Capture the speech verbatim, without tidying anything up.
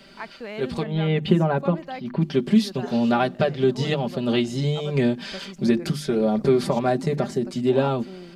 Le premier pied dans la porte qui coûte le plus, donc on n'arrête pas de le dire en fundraising. Vous êtes tous un peu formatés par cette idée-là.